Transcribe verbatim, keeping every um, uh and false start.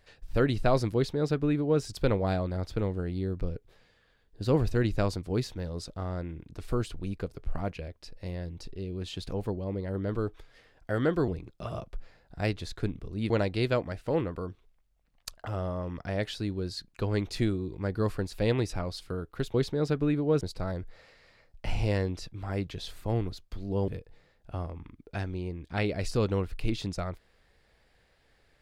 thirty thousand voicemails, I believe it was. It's been a while now. It's been over a year, but there's over thirty thousand voicemails on the first week of the project, and it was just overwhelming. I remember, I remember wing up. I just couldn't believe when I gave out my phone number. Um, I actually was going to my girlfriend's family's house for Christmas voicemails, I believe it was this time, and my just phone was blown. Um, I mean, I, I still had notifications on.